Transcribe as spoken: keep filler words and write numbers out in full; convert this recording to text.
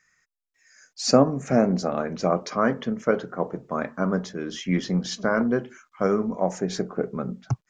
Some fanzines are typed and photocopied by amateurs using standard home office equipment.